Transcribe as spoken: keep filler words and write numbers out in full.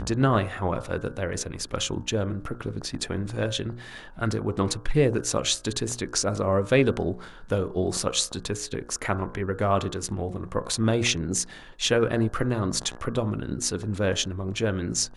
deny, however, that there is any special German proclivity to inversion, and it would not appear that such statistics as are available, though all such statistics cannot be regarded as more than approximations, show any pronounced predominance of inversion among Germans.